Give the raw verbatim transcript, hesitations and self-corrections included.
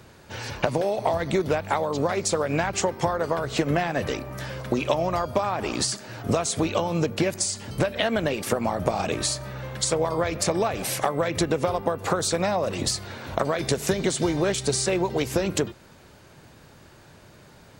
have all argued that our rights are a natural part of our humanity. We own our bodies, thus we own the gifts that emanate from our bodies. So our right to life, our right to develop our personalities, our right to think as we wish, to say what we think, to